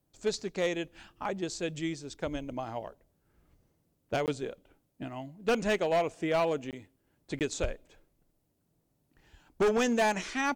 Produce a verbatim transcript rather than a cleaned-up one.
sophisticated. I just said, Jesus, come into my heart. That was it. You know, it doesn't take a lot of theology to get saved. But when that happens,